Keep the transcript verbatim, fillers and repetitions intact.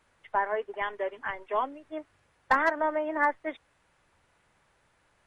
کشورهای دیگه هم داریم انجام میدیم. برنامه این هستش